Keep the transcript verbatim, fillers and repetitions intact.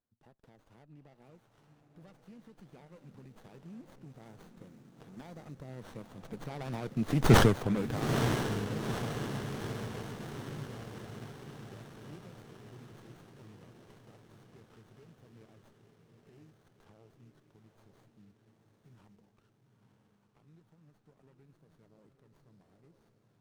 Podcast haben, lieber Ralf. Du warst vierundvierzig Jahre im Polizeidienst, du warst Kriminalbeamter, Chef von Spezialeinheiten, Vizechef vom Ö T A. Der Präsident von mehr als elftausend Polizisten in Hamburg. Angefangen hast du allerdings, was ja bei euch ganz normal ist,